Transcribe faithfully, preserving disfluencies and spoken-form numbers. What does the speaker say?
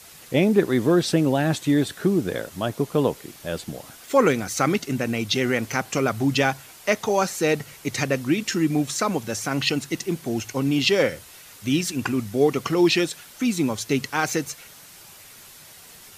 Aimed at reversing last year's coup there. Michael Kaloki has more. Following a summit in the Nigerian capital Abuja, ECOWAS said it had agreed to remove some of the sanctions it imposed on Niger. These include border closures, freezing of state assets,